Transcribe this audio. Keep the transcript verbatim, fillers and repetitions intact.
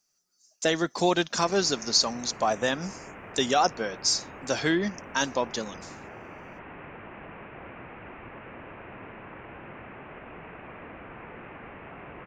They recorded covers of the songs by Them, The Yardbirds, The Who and Bob Dylan.